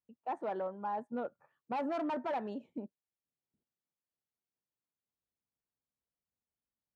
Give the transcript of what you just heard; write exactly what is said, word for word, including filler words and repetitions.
casualón, más, no, más normal para mí.